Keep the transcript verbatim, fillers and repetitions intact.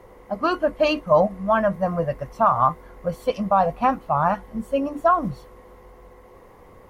A group of people, one of them with a guitar, was sitting by the campfire and singing songs.